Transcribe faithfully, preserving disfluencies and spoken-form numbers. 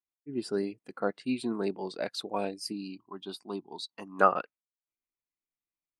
Previously, the Cartesian labels x, y, z were just labels and not